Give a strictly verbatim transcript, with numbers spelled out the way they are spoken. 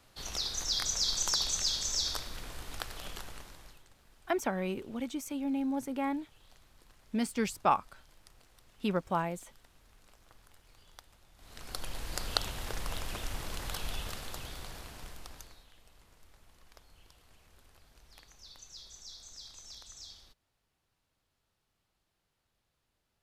I'm sorry, what did you say your name was again? Mister Spock, he replies.